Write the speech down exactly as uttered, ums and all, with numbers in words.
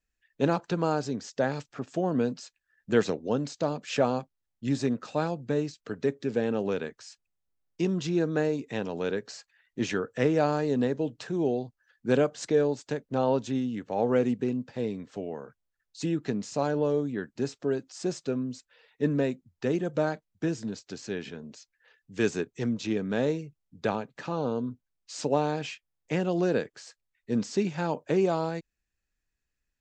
In optimizing staff performance, there's a one-stop shop using cloud-based predictive analytics. M G M A Analytics is your A I-enabled tool that upscales technology you've already been paying for, so you can silo your disparate systems and make data-backed business decisions. Visit M G M A dot com slash analytics and see how A I